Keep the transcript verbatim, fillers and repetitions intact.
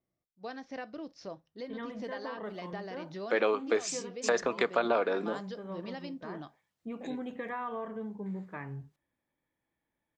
Buonasera Abruzzo, le notizie dall'Aquila e dalla regione. Pero pues, ¿sabes con qué palabras, no? Maggio duemilaventuno. I ho comunicarà a l'òrgan convocant.